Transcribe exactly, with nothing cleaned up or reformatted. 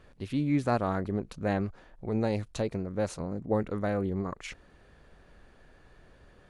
If you use that argument to them when they have taken the vessel, it won't avail you much.